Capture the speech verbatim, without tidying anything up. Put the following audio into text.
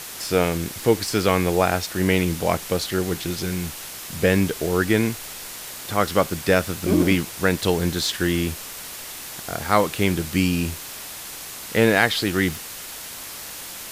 It um, focuses on the last remaining blockbuster, which is in Bend, Oregon. It talks about the death of the Ooh. movie rental industry, uh, how it came to be, and it actually re-